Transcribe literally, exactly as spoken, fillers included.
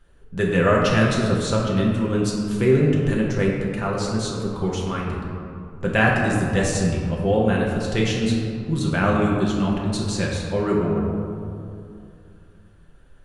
that there are chances of such an influence failing to penetrate the callousness of the coarse-minded. But that is the destiny of all manifestations whose value is not in success or reward.